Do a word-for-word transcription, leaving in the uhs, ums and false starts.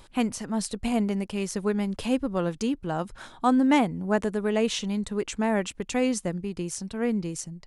Hence it must depend, in the case of women capable of deep love, on the men whether the relation into which marriage betrays them be decent or indecent.